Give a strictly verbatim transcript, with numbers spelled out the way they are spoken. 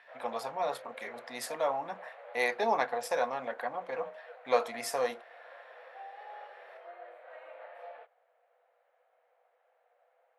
y con dos almohadas, porque utilizo la una, eh, tengo una cabecera, ¿no? En la cama, pero la utilizo ahí.